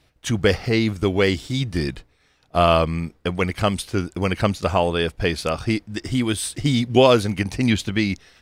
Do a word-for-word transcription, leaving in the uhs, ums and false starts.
to behave the way he did um, when it comes to when it comes to the holiday of Pesach. He he was he was and continues to be